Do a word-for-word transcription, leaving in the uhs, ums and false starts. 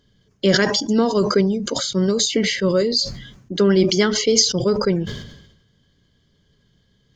est rapidement reconnue pour son eau sulfureuse, dont les bienfaits sont reconnus.